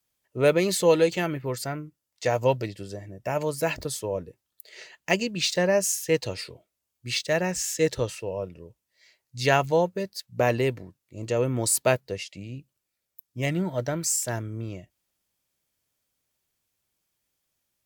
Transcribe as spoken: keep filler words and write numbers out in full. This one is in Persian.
و به این سوالایی که من میپرسم جواب بدی تو ذهنت. دوازده تا سواله. اگه بیشتر از سه تاشو بیشتر از سه تا سوال رو جوابت بله بود، یعنی جواب مثبت داشتی، یعنی اون آدم سمیه.